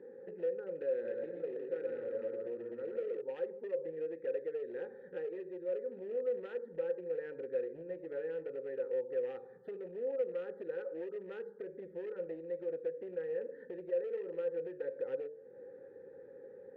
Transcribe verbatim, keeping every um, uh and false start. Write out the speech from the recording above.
இருந்து அந்த டீம்ல இருக்காரு. ஒரு நல்ல ஒரு வாய்ப்பு அப்படிங்கிறது கிடைக்கவே இல்லை. இது வரைக்கும் மூணு மேட்ச் பேட்டிங் விளையாண்டுருக்காரு, இன்னைக்கு விளையாண்டதை விட. ஓகேவா? ஸோ இந்த மூணு மேட்ச்ல ஒரு மேட்ச் தேர்ட்டி ஃபோர் அண்ட் இன்னைக்கு ஒரு தேர்ட்டி நைன். இதுக்கு இடையில ஒரு மேட்ச் வந்து டக். அது